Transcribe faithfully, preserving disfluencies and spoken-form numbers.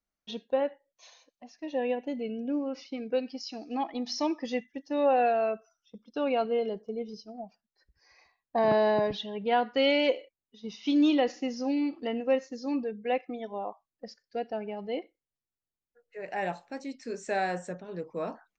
J'ai pas. Est-ce que j'ai regardé des nouveaux films? Bonne question. Non, il me semble que j'ai plutôt, euh, j'ai plutôt regardé la télévision en fait. Euh, j'ai regardé, j'ai fini la saison, la nouvelle saison de Black Mirror. Est-ce que toi t'as regardé? Euh, alors, pas du tout. Ça, ça parle de quoi?